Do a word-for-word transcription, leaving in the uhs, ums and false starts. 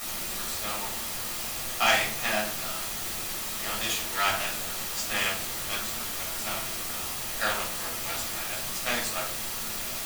So I had uh, you know, an issue where I had to stay up eventually because I was uh, airlift Northwest and I had to stay, so I